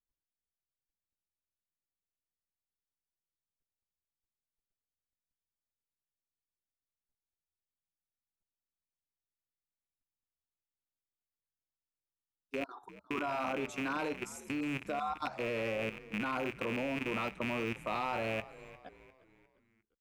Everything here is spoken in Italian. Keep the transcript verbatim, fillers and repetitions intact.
Che è una cultura originale, distinta, è un altro mondo, un altro modo di fare.